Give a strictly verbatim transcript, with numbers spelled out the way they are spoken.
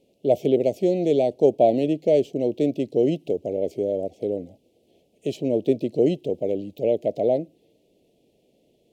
La celebración de la Copa América es un auténtico hito para la ciudad de Barcelona, es un auténtico hito para el litoral catalán